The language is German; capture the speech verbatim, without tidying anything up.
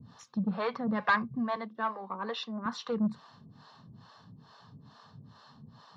die Gehälter der Bankenmanager moralischen Maßstäben